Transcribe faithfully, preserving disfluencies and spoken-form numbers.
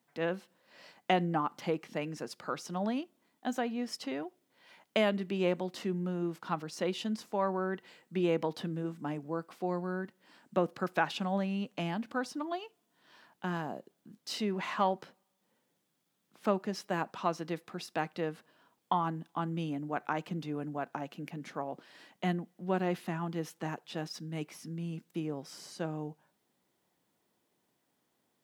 and not take things as personally as I used to, and be able to move conversations forward, be able to move my work forward, both professionally and personally, uh, to help focus that positive perspective on, on me and what I can do and what I can control. And what I found is that just makes me feel so